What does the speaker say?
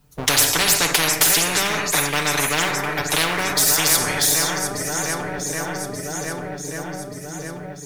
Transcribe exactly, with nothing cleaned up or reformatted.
Després d'aquest single en van arribar a treure sis més.